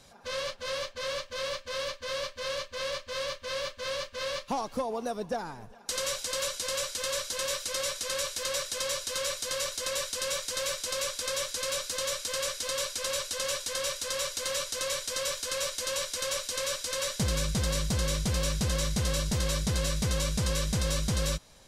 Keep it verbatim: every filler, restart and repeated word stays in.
Hardcore will never die.